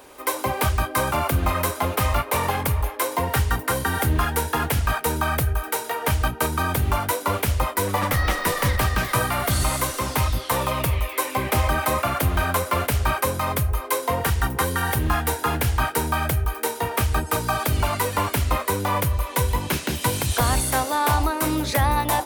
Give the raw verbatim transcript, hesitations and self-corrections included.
Қарсы аламын жаңа